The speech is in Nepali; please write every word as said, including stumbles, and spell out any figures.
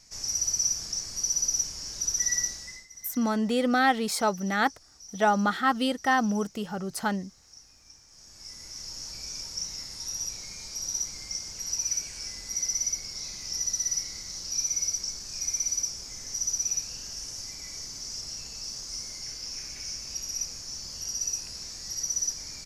यस मन्दिरमा ऋषभनाथ र महावीरका मूर्तिहरू छन्।